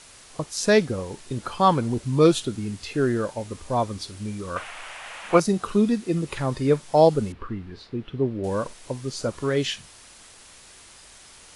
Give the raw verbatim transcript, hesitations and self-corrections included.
Otsego, in common with most of the interior of the province of New York, was included in the county of Albany previously to the War of the Separation.